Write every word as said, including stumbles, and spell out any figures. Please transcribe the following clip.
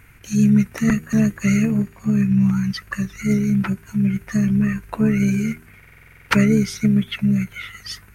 Iyi mpeta yagaragaye ubwo uyu muhanzikazi yaririmbaga mu gitaramo yakoreye i Paris mu cyumweru gishize